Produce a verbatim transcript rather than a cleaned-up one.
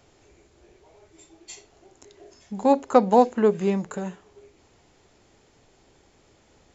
губка боб любимка